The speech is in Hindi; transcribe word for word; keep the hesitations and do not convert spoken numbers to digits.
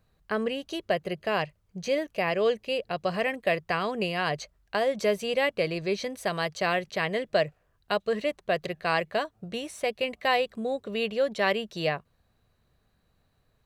अमरीकी पत्रकार, जिल कैरोल के अपहरणकर्ताओं ने आज, अल जज़ीरा टेलीविज़न समाचार चैनल पर, अपहृत पत्रकार का बीस सेकंड का एक मूक वीडियो जारी किया.